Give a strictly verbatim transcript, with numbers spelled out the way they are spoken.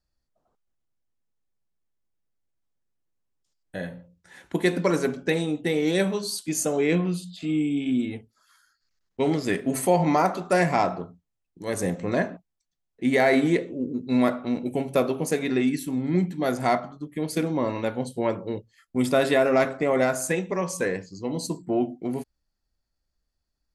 É. Porque, por exemplo, tem, tem erros que são erros de. Vamos dizer, o formato está errado. Um exemplo, né? E aí o, uma- um, o computador consegue ler isso muito mais rápido do que um ser humano, né? Vamos supor, um, um estagiário lá que tem a olhar cem processos. Vamos supor, eu vou